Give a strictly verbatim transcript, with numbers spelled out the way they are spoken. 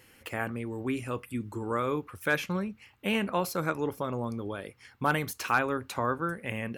Academy, where we help you grow professionally and also have a little fun along the way. My name's Tyler Tarver, and